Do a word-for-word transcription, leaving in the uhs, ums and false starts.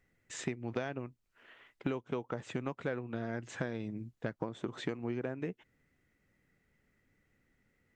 se mudaron, lo que ocasionó, claro, una alza en la construcción muy grande.